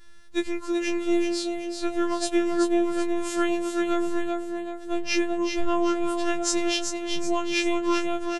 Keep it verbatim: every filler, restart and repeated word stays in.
The conclusion is that there must be a removal free of the general power of taxation, one chamber